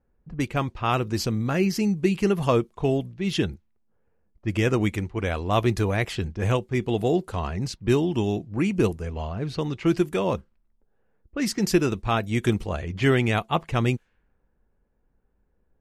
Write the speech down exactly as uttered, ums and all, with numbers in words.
to become part of this amazing beacon of hope called Vision. Together we can put our love into action to help people of all kinds build or rebuild their lives on the truth of God. Please consider the part you can play during our upcoming